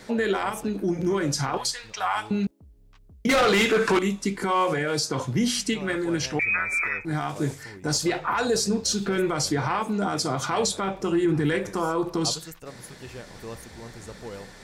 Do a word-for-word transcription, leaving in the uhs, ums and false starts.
laden und nur ins Haus entladen. Ihr, liebe Politiker, wäre es doch wichtig, wenn wir eine Stromanlage haben, dass wir alles nutzen können, was wir haben, also auch Hausbatterie und Elektroautos.